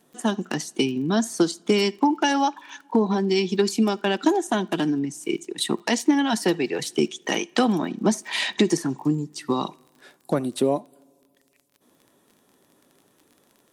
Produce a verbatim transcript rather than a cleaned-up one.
参加しています。そして今回は後半で広島からかなさんからのメッセージを紹介しながらおしゃべりをしていきたいと思います。りゅうたさん、こんにちは。こんにちは。